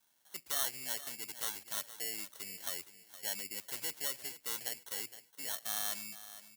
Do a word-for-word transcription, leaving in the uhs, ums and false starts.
Surprisingly, I think it because it's kind of fully clean house while making it, because this was his third head coach. Yeah. Um,